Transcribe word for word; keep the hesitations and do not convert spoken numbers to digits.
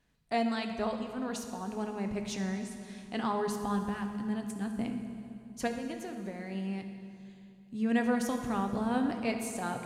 And like they'll even respond to one of my pictures and I'll respond back and then it's nothing. So I think it's a very universal problem. It sucks.